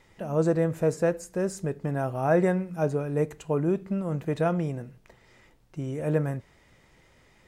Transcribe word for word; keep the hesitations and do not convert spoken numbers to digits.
Außerdem versetzt es mit Mineralien, also Elektrolyten und Vitaminen. Die Elemente